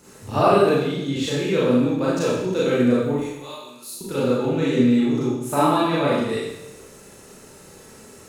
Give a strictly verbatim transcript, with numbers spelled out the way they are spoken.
ಭಾರತದಲ್ಲಿ ಈ ಶರೀರವನ್ನು ಪಂಚಭೂತಗಳಿಂದ ಕೂಡಿರುವ ಒಂದು ಸೂತ್ರದ ಬೊಂಬೆಯನ್ನೇ ಇರುವುದು ಸಾಮಾನ್ಯವಾಗಿದೆ.